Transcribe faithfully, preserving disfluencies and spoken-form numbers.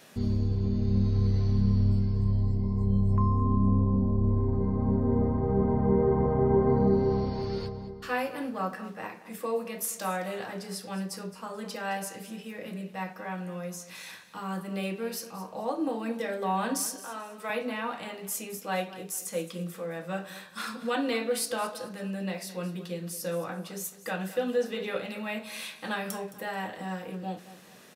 Hi and welcome back. Before we get started, I just wanted to apologize if you hear any background noise. Uh, the neighbors are all mowing their lawns um, right now, and it seems like it's taking forever. One neighbor stops and then the next one begins, so I'm just gonna film this video anyway, and I hope that uh, it won't